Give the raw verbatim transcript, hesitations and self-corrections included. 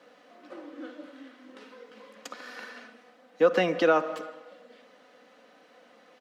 Jag tänker att